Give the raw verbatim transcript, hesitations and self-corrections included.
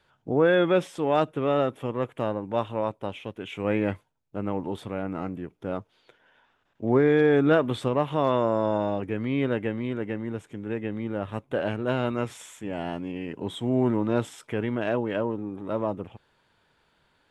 وبس، وقعدت بقى اتفرجت على البحر وقعدت على الشاطئ شوية، انا والاسرة يعني عندي وبتاع. ولا بصراحة جميلة جميلة جميلة، اسكندرية جميلة، حتى اهلها ناس يعني اصول وناس كريمة قوي قوي لأبعد الحدود.